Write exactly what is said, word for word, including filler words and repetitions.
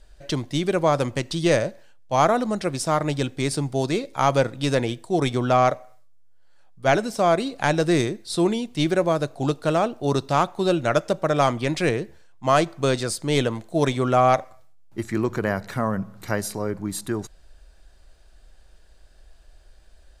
மற்றும் தீவிரவாதம் பற்றிய பாராளுமன்ற விசாரணையில் பேசும்போதே அவர் இதனை கூறியுள்ளார். வலதுசாரி அல்லது சுனி தீவிரவாத குழுக்களால் ஒரு தாக்குதல் நடத்தப்படலாம் என்று மைக் பர்ஜஸ் மேலும் கூறியுள்ளார். If you look at our current caseload, we still